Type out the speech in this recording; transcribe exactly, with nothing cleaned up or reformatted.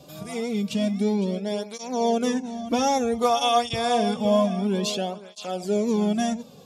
وقتی که دونه دونه برگای عمرشم خزونه